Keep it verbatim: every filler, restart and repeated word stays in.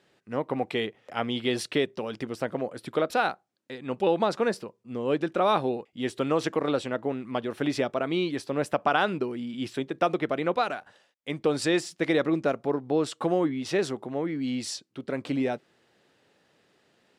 ¿no? Como que amigues que todo el tiempo están como, estoy colapsada, eh, no puedo más con esto, no doy del trabajo y esto no se correlaciona con mayor felicidad para mí y esto no está parando y, y estoy intentando que pare y no para. Entonces te quería preguntar por vos, ¿cómo vivís eso? ¿Cómo vivís tu tranquilidad?